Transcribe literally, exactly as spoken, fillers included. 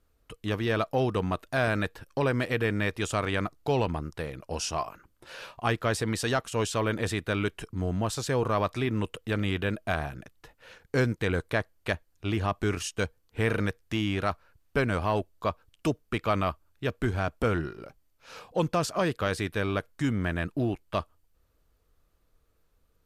ja vielä oudommat äänet olemme edenneet jo sarjan kolmanteen osaan. Aikaisemmissa jaksoissa olen esitellyt muun muassa seuraavat linnut ja niiden äänet. Öntelökäkkä, lihapyrstö, hernetiira, pönöhaukka, tuppikana ja pyhä pöllö. On taas aika esitellä kymmenen uutta